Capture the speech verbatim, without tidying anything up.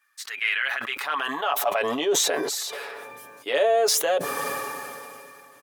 Investigator had become enough of a nuisance. Yes, that